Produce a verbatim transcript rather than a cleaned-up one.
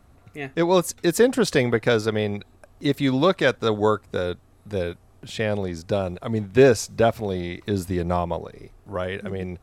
Yeah. It, well, it's it's interesting because I mean, if you look at the work that that Shanley's done, I mean, this definitely is the anomaly, right? Mm-hmm. I mean,